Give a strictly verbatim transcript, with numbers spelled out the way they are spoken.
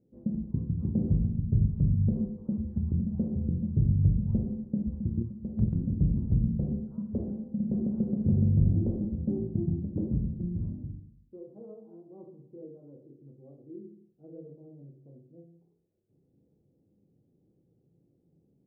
As ever, my name is Colin Smith.